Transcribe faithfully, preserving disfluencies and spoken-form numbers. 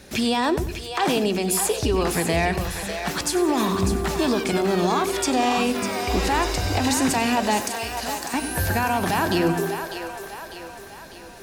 P M? I didn't even see you over there. What's wrong? You're looking a little off today. In fact, ever since I had that, I forgot all about you.